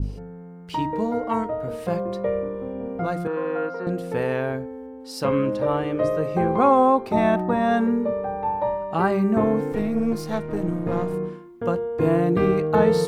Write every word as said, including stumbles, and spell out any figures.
People aren't perfect, life isn't fair. Sometimes the hero can't win. I know things have been rough, but Benny, I